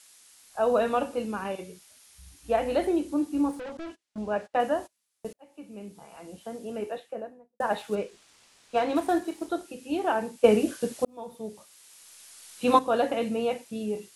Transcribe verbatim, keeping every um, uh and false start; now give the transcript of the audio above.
او عمارة المعابد. يعني لازم يكون في مصادر مؤكدة نتأكد منها، يعني عشان ايه ما يبقاش كلامنا كده عشوائي. يعني مثلا في كتب كتير عن التاريخ بتكون موثوقة، في مقالات علمية كتير،